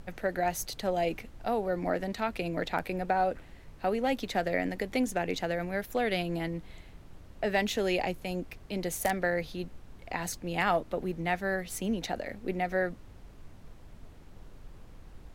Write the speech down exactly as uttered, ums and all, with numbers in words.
have progressed to like, oh, we're more than talking. We're talking about how we like each other and the good things about each other, and we were flirting. And eventually, I think in December, he asked me out, but we'd never seen each other. We'd never